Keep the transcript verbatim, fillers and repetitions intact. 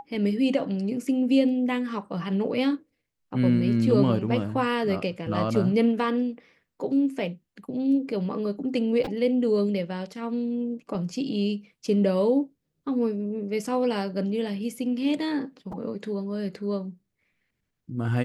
Thế mới huy động những sinh viên đang học ở Hà Nội á, Ừ, học ở mấy ừ, đúng rồi, trường đúng Bách rồi. Khoa rồi Đó, kể cả là đó, đó. trường Nhân văn, cũng phải cũng kiểu mọi người cũng tình nguyện lên đường để vào trong Quảng Trị chiến đấu. Xong rồi về sau là gần như là hy sinh hết á. Trời ơi thương ơi là thương. Mà hay